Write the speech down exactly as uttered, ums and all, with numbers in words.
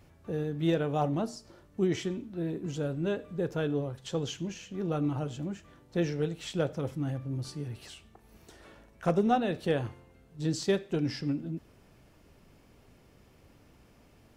bir yere varmaz. Bu işin üzerinde detaylı olarak çalışmış, yıllarını harcamış tecrübeli kişiler tarafından yapılması gerekir. Kadından erkeğe cinsiyet dönüşümünün